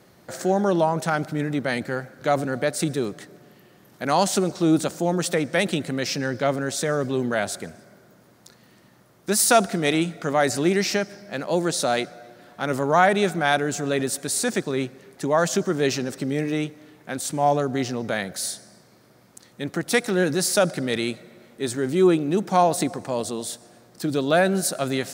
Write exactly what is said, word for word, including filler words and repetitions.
former longtime community banker, Governor Betsy Duke, and also includes a former state banking commissioner, Governor Sarah Bloom Raskin. This subcommittee provides leadership and oversight on a variety of matters related specifically to our supervision of community and smaller regional banks. In particular, this subcommittee is reviewing new policy proposals through the lens of the